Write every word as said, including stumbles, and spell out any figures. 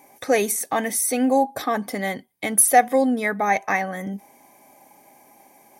place on a single continent and several nearby islands.